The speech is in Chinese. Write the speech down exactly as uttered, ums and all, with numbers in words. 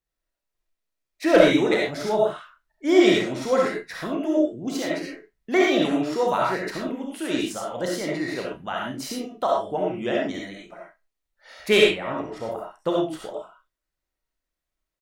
这里有两个说法，一种说是成都无县制，另一种说法是成都最早的县制是晚清道光元年那一本。这两种说法都错了。